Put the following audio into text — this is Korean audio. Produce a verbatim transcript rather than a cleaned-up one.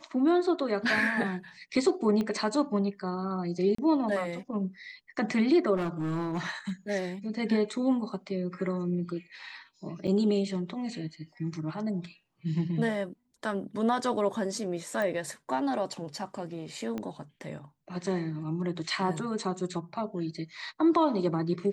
보면서도 약간 계속 보니까 자주 보니까 이제 일본어가 네. 쪼끔 약간 들리더라고요. 네. 그래서 되게 좋은 것 같아요. 그런 그 어 애니메이션 통해서 이제 공부를 하는 게. 네. 일단 문화적으로 관심이 있어야 이게 습관으로 정착하기 쉬운 것 같아요. 맞아요. 아무래도 네. 자주자주 접하고 이제 한 번 이게 많이 보고